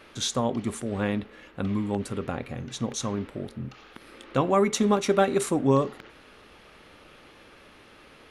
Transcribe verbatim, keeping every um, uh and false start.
to start with your forehand and move on to the backhand. It's not so important. Don't worry too much about your footwork.